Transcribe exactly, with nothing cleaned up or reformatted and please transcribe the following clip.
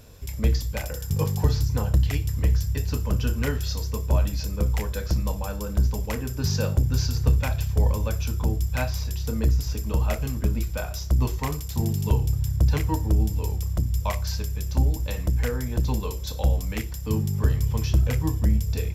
Mix batter. Of course it's not cake mix, it's a bunch of nerve cells. The body's in the cortex and the myelin is the white of the cell. This is the fat for electrical passage that makes the signal happen really fast. The frontal lobe, temporal lobe, occipital and parietal lobes all make the brain function every day.